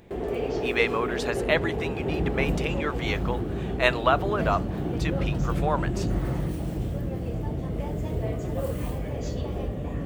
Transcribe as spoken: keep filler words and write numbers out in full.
eBay Motors has everything you need to maintain your vehicle and level it up to peak performance.